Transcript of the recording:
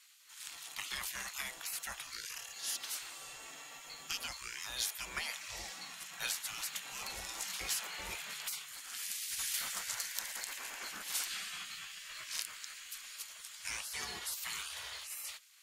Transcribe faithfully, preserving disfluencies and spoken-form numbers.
Liver egg fertilized. Otherwise, the male has just one more piece of meat. Are you fast?